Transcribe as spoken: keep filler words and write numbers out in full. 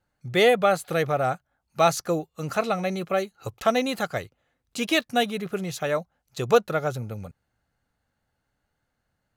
बे बास ड्राइभारआ बासखौ ओंखारलांनायनिफ्राय होबथानायनि थाखाय टिकेट नायगिरिफोरनि सायाव जोबोद रागा जोंदोंमोन।